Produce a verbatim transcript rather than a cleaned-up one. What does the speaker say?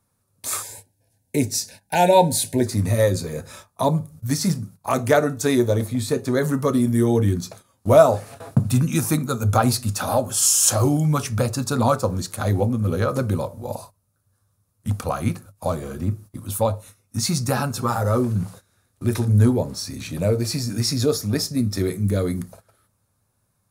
It's, and I'm splitting hairs here. Um, this is, I guarantee you that if you said to everybody in the audience, well, didn't you think that the bass guitar was so much better tonight on this K one than the Leo? They'd be like, what? He played, I heard him, it was fine. This is down to our own little nuances, you know. This is, this is us listening to it and going,